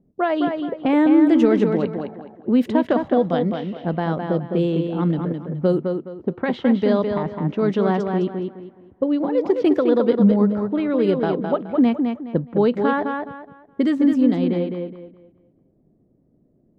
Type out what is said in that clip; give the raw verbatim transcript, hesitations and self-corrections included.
Right, and, and the Georgia boy. boy. We've talked a whole bunch about the big omnibus vote suppression bill passed in Georgia last week, but we wanted to think a little bit more clearly about what connects the boycott, Citizens United,